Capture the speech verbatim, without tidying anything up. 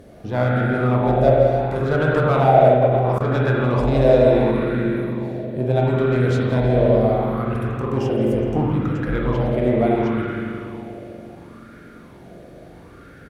Ya me estoy dando cuenta, precisamente para la incorporación de tecnología y, y del ámbito universitario a, a nuestros propios servicios públicos. Queremos adquirir varios